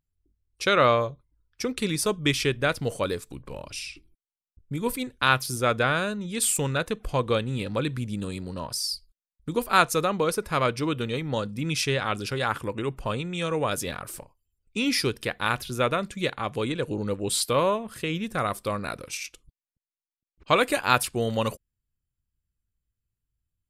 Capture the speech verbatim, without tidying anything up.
چرا؟ چون کلیسا به شدت مخالف بود باش. میگفت این عطر زدن یه سنت پاگانیه، مال بیدین و ایموناست. میگفت عطر زدن باعث توجه به دنیای مادی میشه، ارزش‌های اخلاقی رو پایین میاره و از این حرفا. این شد که عطر زدن توی اوایل قرون وسطا خیلی طرفدار نداشت. حالا که عطر به عنوان